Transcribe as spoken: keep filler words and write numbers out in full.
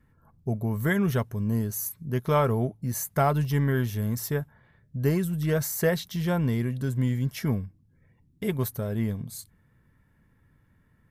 O governo japonês declarou estado de emergência desde o dia sete de janeiro de dois mil e vinte e um e gostaríamos